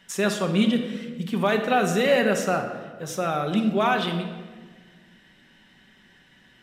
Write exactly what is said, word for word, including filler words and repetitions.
acesso à mídia e que vai trazer essa, essa linguagem